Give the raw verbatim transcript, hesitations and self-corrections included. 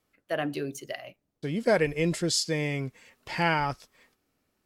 that I'm doing today. So you've had an interesting path